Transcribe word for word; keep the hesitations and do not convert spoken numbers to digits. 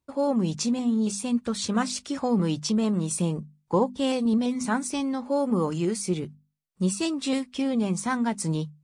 ホームいち面いち線と島式ホームいち面に線、合計に面さん線のホームを有する。にせんじゅうきゅうねんさんがつに